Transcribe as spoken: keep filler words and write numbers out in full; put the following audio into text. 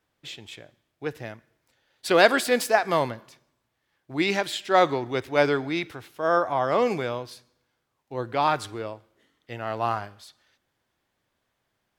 relationship with him. So ever since that moment, we have struggled with whether we prefer our own wills or God's will in our lives.